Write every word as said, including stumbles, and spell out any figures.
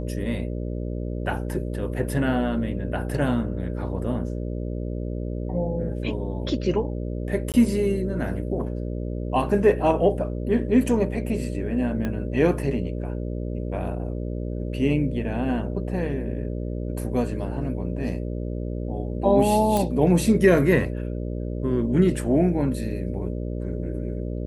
주에 나트, 저 베트남에 있는 나트랑을 가거든. 어, 그래서 패키지로? 패키지는 아니고, 아 근데 아 어, 일, 일종의 패키지지. 왜냐하면은 에어텔이니까. 그러니까 그 비행기랑 호텔 두 가지만 하는 건데, 어, 너무 시, 어, 너무 신기하게 그 운이 좋은 건지 뭐